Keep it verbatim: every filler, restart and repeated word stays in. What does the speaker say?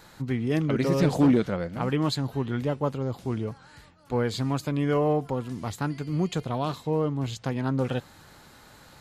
viviendo. Abrís en julio otra vez, ¿no? Abrimos en julio, el día cuatro de julio. Pues hemos tenido pues bastante, mucho trabajo, hemos estado llenando el re...